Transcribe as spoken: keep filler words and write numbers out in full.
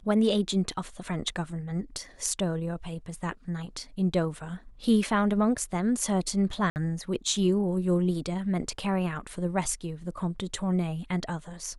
When the agent of the French government stole your papers that night in Dover, he found amongst them certain plans which you or your leader meant to carry out for the rescue of the Comte de Tournay and others.